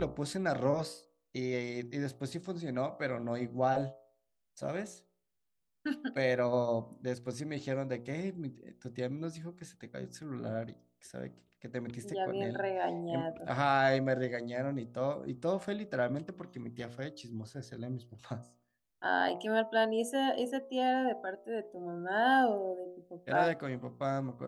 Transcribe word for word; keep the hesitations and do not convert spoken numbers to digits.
lo puse en arroz y, y después sí funcionó, pero no igual, ¿sabes? Pero después sí me dijeron de que "Hey, mi- tu tía nos dijo que se te cayó el celular y que sabe que, que te metiste Ya con bien él. Y, regañado. ajá, y me regañaron y todo. Y todo fue literalmente porque mi tía fue chismosa de decirle a mis papás. Ay, qué mal plan. ¿Y esa, esa tía era de parte de tu mamá o de tu Era de papá? con mi papá, me acuerdo.